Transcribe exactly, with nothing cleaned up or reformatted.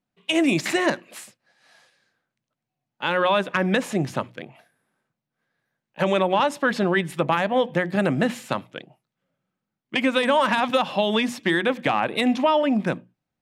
any sense. And I realized I'm missing something. And when a lost person reads the Bible, they're going to miss something because they don't have the Holy Spirit of God indwelling them.